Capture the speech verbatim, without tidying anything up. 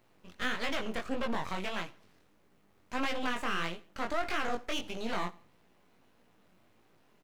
อ่ะแล้วเดี๋ยวมึงจะขึ้นไปบอกเขายังไงทำไมมึงมาสายขอโทษค่ะรถติดอย่างนี้เหรอ